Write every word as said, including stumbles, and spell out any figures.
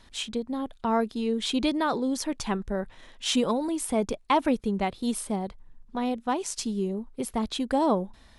She did not argue, she did not lose her temper. She only said to everything that he said, "My advice to you is that you go."